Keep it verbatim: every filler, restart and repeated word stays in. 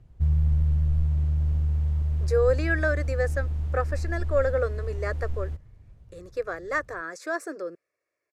ജോലിയുള്ള ഒരു ദിവസം പ്രൊഫഷണൽ കോളുകളൊന്നും ഇല്ലാത്തപ്പോൾ എനിക്ക് വല്ലാത്ത ആശ്വാസം തോന്നി.